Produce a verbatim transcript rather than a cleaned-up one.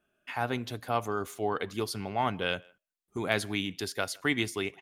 having to cover for Adilson Malanda, who, as we discussed previously,